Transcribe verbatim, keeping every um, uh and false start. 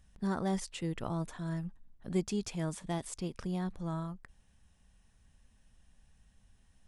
Not less true to all time are the details of that stately apologue.